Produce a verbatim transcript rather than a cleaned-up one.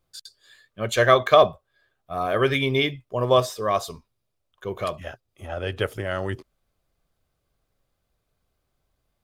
you know, check out Cub. Uh, everything you need, one of us, they're awesome. Go Cub. Yeah, yeah, they definitely are. We